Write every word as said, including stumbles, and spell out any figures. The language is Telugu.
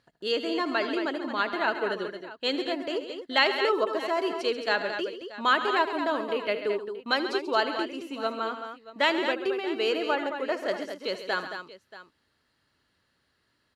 ఏదైనా మళ్ళీ మనకు మాట రాకూడదు, ఎందుకంటే లైఫ్ లో ఒక్కసారి ఇచ్చేవి కాబట్టి మాట రాకుండా ఉండేటట్టు మంచి క్వాలిటీ తీసి ఇవ్వమ్మా. దాన్ని బట్టి మేము వేరే వాళ్ళకు కూడా సజెస్ట్ చేస్తాం.